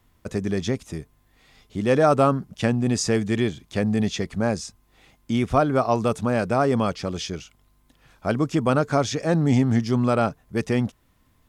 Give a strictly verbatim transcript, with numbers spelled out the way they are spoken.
edilecekti. Hileli adam kendini sevdirir, kendini çekmez. İfal ve aldatmaya daima çalışır. Halbuki bana karşı en mühim hücumlara ve tenk